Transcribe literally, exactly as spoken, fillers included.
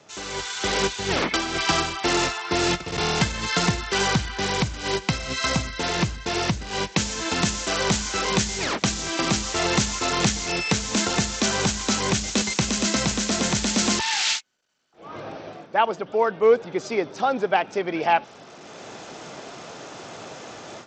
That was the Ford booth. You can see tons of activity happening.